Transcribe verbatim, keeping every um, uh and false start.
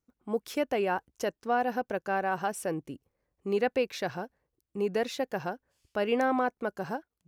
मुख्यतया चत्वारः प्रकाराः सन्ति निरपेक्षः, निदर्शकः, परिणामात्मकः,